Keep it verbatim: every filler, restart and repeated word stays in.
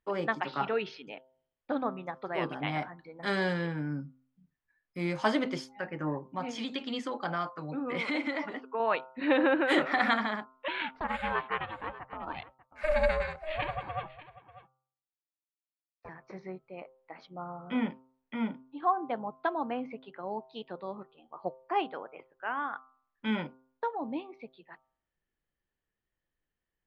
なんか広いしね。どの港だよみたいな感じになって、ね、うん、えー、初めて知ったけど、まあ、地理的にそうかなと思って、うん、すごいそれで分かるのがすごいじゃあ続いて出します、うんうん、日本で最も面積が大きい都道府県は北海道ですが、うん、最も面積が